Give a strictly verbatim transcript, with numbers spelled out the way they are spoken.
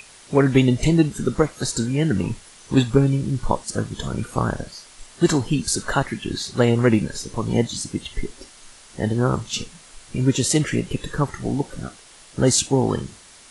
What had been intended for the breakfast of the enemy was burning in pots over tiny fires. Little heaps of cartridges lay in readiness upon the edges of each pit, and an armchair, in which a sentry had kept a comfortable lookout, lay sprawling,